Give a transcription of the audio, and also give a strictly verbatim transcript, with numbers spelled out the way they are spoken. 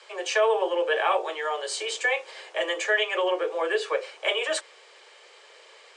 the cello a little bit out when you're on the C string, and then turning it a little bit more this way. And you just